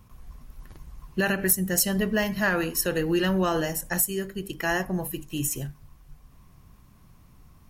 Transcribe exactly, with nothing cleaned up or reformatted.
La representación de Blind Harry sobre William Wallace ha sido criticada como ficticia.